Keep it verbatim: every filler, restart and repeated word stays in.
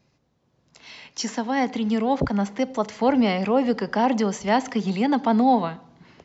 Часовая тренировка на степ-платформе, аэробика, кардио, связка. Елена Панова.